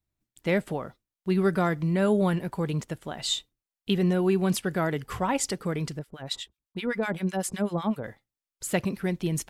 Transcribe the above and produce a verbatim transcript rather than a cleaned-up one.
Therefore, we regard no one according to the flesh. Even though we once regarded Christ according to the flesh, we regard him thus no longer. Second Corinthians